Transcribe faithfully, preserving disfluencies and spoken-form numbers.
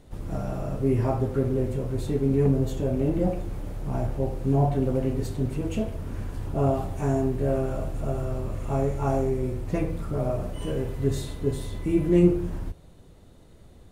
Uh, we have the privilege of receiving new minister in India. I hope not in the very distant future. Uh, and uh, uh, I, I think uh, this, this evening